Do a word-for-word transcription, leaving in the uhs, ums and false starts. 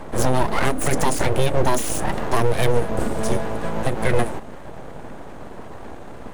so hat sich das ergeben, dass dann eben die, die